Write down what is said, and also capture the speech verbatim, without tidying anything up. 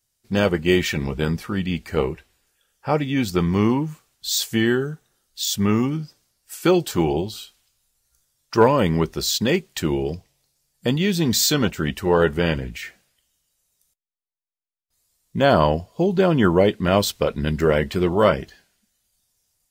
Navigation within three D Coat. How to use the Move, Sphere, Smooth, Fill tools, drawing with the Snake tool, and using symmetry to our advantage. Now, hold down your right mouse button and drag to the right.